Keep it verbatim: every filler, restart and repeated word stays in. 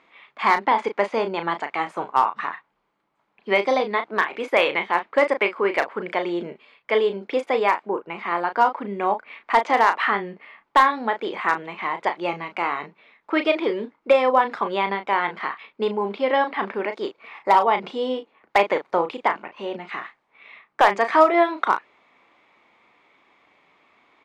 แถม แปดสิบเปอร์เซ็นต์ เนี่ยมาจากการส่งออกค่ะย้อยก็เลยนัดหมายพิเศษนะคะเพื่อจะไปคุยกับคุณกลินกลินพิษยบุตรนะคะแล้วก็คุณนกพัชรพันธ์ตั้งมติธรรมนะคะจากยานาการคุยกันถึง Day วันของยานาการค่ะในมุมที่เริ่มทำธุรกิจแล้ววันที่ไปเติบโตที่ต่างประเทศนะคะก่อนจะเข้าเรื่องค่ะ